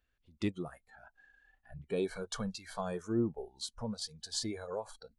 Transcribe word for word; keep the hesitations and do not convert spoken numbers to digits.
He did like her, and gave her twenty-five roubles, promising to see her often.